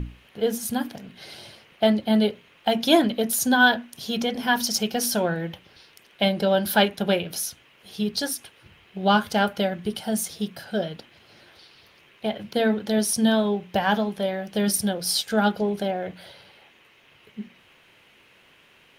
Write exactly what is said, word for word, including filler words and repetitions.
is nothing. And and it again, it's not, he didn't have to take a sword and go and fight the waves. He just walked out there because he could. There, there's no battle there. There's no struggle there.